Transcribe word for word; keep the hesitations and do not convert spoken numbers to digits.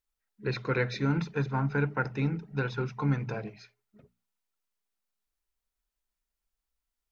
Les correccions es van fer partint dels seus comentaris.